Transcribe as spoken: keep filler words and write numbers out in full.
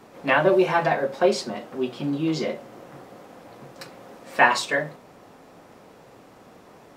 Now that we have that replacement, we can use it faster,